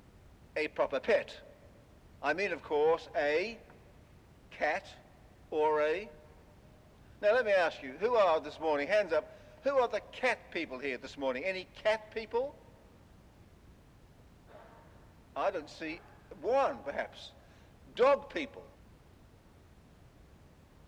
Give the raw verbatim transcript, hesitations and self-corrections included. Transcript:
A proper pet. I mean, of course, a cat or a... Now, let me ask you, who are this morning, hands up, who are the cat people here this morning? Any cat people? I don't see one, perhaps. Dog people?